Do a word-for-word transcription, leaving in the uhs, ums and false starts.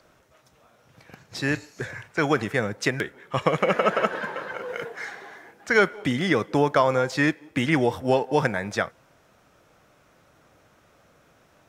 其实这个问题非常的尖锐。这个比例有多高呢？其实比例我我我很难讲。